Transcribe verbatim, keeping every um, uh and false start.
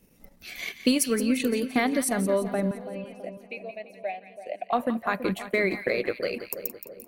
These were usually hand-assembled by Marley's and Spiegelman's friends and often packaged very creatively.